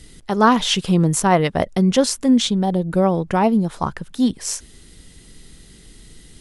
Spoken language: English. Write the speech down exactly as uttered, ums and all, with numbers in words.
At last she came in sight of it, and just then she met a girl driving a flock of geese.